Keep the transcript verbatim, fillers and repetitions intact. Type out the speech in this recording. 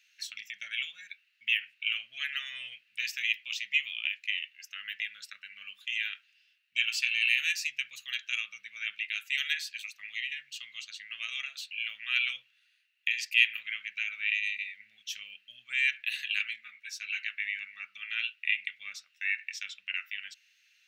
solicitar el Uber. Bien, lo bueno de este dispositivo es que está metiendo esta tecnología de los L L Ms y te puedes conectar a otro tipo de aplicaciones, eso está muy bien, son cosas innovadoras. Lo malo es que no creo que tarde mucho Uber, la misma empresa en la que ha pedido el McDonald's, en que puedas hacer esas operaciones.